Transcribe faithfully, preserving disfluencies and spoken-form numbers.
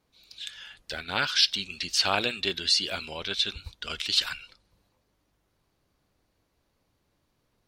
Danach stiegen die Zahlen der durch sie Ermordeten deutlich an.